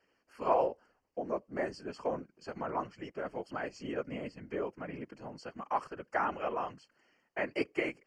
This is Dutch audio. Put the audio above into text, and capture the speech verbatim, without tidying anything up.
Vooral omdat mensen dus gewoon zeg maar langs liepen. En volgens mij zie je dat niet eens in beeld. Maar die liepen dan zeg maar achter de camera langs. En ik keek